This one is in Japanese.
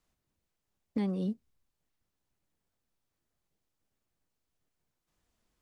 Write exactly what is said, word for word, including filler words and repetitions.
何？